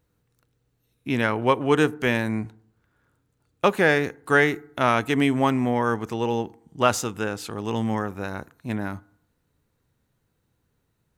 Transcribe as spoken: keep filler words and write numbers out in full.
you know, what would have been, okay, great, uh, give me one more with a little less of this or a little more of that, you know.